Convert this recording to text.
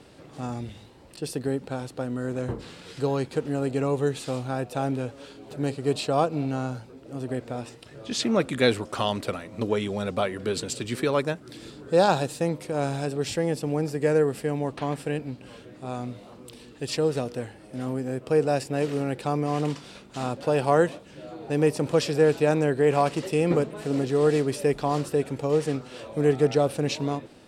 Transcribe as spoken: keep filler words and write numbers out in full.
Um, just a great pass by Murr there. Goalie couldn't really get over, so I had time to, to make a good shot, and uh, it was a great pass. It just seemed like you guys were calm tonight in the way you went about your business. Did you feel like that? Yeah, I think uh, as we're stringing some wins together, we're feeling more confident, and um, it shows out there. You know, we, they played last night. We want to come on them, uh, play hard. They made some pushes there at the end. They're a great hockey team, but for the majority, we stay calm, stay composed, and we did a good job finishing them out.